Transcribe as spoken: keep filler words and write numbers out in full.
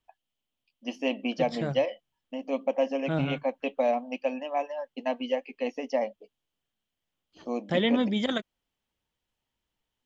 जिससे वीजा मिल अच्छा। जाए। नहीं तो पता चले हाँ कि हाँ। एक हफ्ते पर हम निकलने वाले हैं, बिना वीजा के कैसे जाएंगे, तो थाईलैंड में दिक्कत। वीजा लग